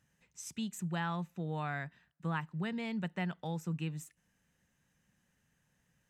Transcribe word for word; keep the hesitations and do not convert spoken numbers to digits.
speaks well for Black women, but then also gives